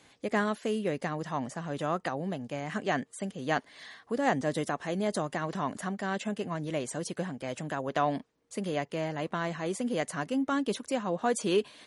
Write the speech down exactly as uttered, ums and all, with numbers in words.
一家非裔教堂殺害咗九名嘅黑人。星期日，好多人就聚集喺呢一座教堂參加槍擊案以嚟首次舉行嘅宗教活動。星期日嘅禮拜喺星期日查經班結束之後開始，